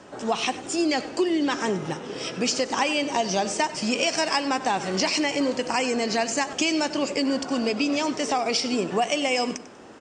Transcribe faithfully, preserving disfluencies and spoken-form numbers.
وحطينا كل ما عندنا باش تتعين الجلسة. في آخر المطاف نجحنا إنه تتعين الجلسة، كان مطروح إنه تكون ما بين يوم تسعة وعشرين وإلا يوم